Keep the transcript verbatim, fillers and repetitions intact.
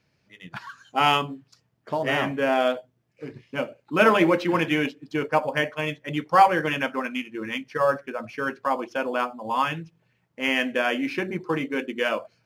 Me neither. Um, Call now. And uh, no, literally what you want to do is, is do a couple head cleanings, and you probably are going to end up doing a need to do an ink charge because I'm sure it's probably settled out in the lines, and uh, you should be pretty good to go.